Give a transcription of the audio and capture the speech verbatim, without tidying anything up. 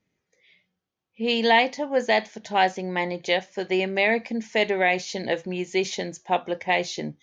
He later was advertising manager for the American Federation of Musicians publication,